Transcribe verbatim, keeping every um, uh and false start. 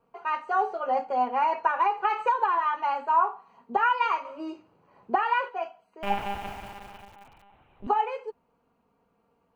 Infraction sur le terrain, par infraction dans la maison, dans la vie, dans l'affectif, voler du